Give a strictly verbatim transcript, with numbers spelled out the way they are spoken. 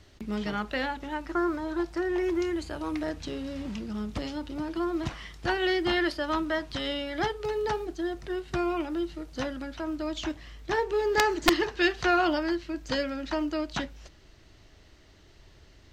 Ma grand-père, puis ma grand-mère, t'as l'idée, le savant battu. Ma grand-père, puis ma grand-mère, t'as l'idée, le savant battu. La bonne dame était le plus fort, la belle foutelle, la bonne femme d'autre. La bonne dame était le plus fort, la belle foutelle, la bonne femme d'autre.